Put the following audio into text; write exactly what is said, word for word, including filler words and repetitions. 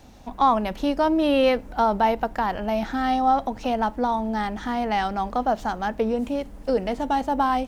ออกเนี่ยพี่ก็มีใบประกาศอะไรให้ว่าโอเครับรองงานให้แล้วน้องก็แบบสามารถไปยื่นที่อื่นได้สบาย